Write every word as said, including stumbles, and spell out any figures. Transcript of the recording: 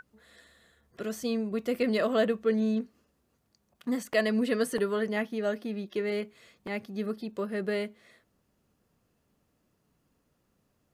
Prosím, buďte ke mně ohleduplní. Dneska nemůžeme si dovolit nějaký velký výkyvy, nějaký divoký pohyby.